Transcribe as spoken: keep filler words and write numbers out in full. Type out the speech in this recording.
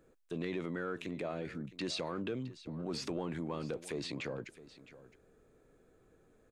The Native American guy who disarmed him was the one who wound up facing charges.